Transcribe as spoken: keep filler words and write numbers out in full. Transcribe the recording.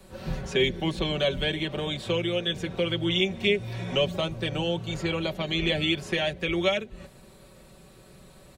Se dispuso de un albergue provisorio en el sector de Puyinqui, no obstante no quisieron las familias irse a este lugar.